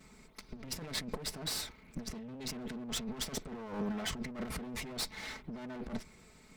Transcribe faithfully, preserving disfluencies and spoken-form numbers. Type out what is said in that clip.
Viste las encuestas, desde el lunes ya no tenemos encuestas, pero las últimas referencias dan al partido